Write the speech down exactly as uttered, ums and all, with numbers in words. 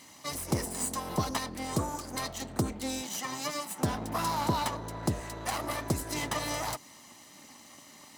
Если снова наберу, значит в груди еще есть напал.